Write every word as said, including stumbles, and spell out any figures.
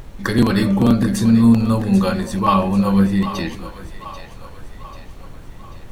Abasirikare baregwa ndetse n'abunganizi babo n'ababaherekeje.